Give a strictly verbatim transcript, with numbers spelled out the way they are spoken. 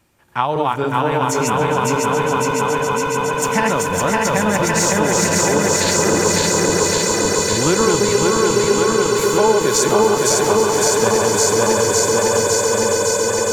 Out of the nineteen, ten of them, ten of these stories, literally, literally, literally focused on